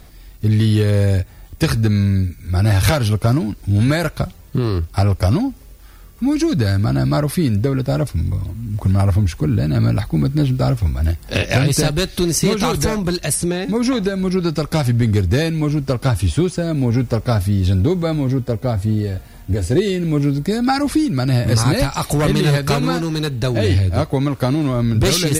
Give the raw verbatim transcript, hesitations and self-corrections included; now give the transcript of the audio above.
اللي تخدم معناها خارج القانون ومارقة على القانون موجودة، معناها معروفين، الدولة تعرفهم، ممكن ما نعرفهمش كل، أنا الحكومة تنجم تعرفهم. معناها عصابات تونسية تعرفهم بالأسماء، موجودة موجودة تلقاه في بنقردان، موجود تلقاه في سوسة، موجود تلقاه في جندوبة، موجود تلقاه في قصرين، موجود معروفين، معناها اسماء اقوى من القانون ومن الدوله. هذا اقوى من القانون ومن الدوله، باش